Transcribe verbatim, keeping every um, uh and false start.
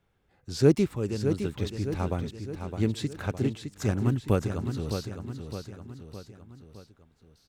ذٲتی فٲیدن منز دلچسپی تھاوان ییمہِ سۭتۍ خطرٕچ ژینون پٲدٕ گٲمٕژ ٲس۔